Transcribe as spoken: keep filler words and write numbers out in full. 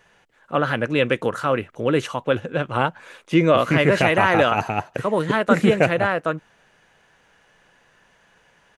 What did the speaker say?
เอารหัสนักเรียนไปกดเข้าดิผมก็เลยช็อกไปเลยแบบฮะจริงเหรอใครก็ใช้ได้เลยเหรอเขาบอกใช่ตอนเที่ยงใช้ได้ตอน